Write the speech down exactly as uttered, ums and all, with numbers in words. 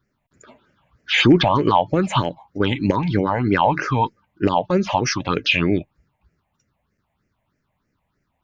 署长老鹳草为芒油儿苗科老鹳草属的植物。